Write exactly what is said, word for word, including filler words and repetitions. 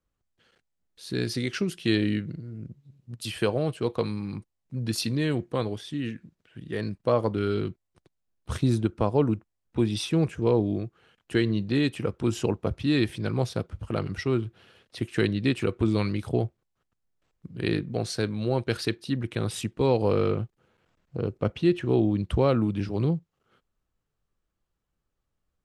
C'est c'est quelque chose qui est, mmh, différent, tu vois? Comme dessiner ou peindre aussi, il y a une part de prise de parole ou de position, tu vois? Où tu as une idée, tu la poses sur le papier et finalement c'est à peu près la même chose. C'est que tu as une idée, tu la poses dans le micro. Et bon, c'est moins perceptible qu'un support, heu heu, papier, tu vois? Ou une toile ou des journaux.